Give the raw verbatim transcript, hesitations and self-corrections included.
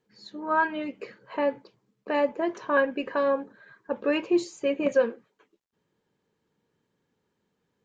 Swanwick had by that time become a British citizen.